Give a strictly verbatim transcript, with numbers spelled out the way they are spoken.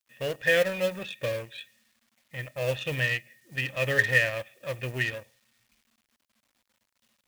full pattern of the spokes and also make the other half of the wheel.